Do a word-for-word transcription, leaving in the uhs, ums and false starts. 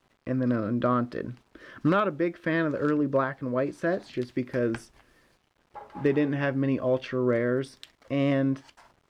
and then an Undaunted. I'm not a big fan of the early black and white sets just because they didn't have many ultra rares, and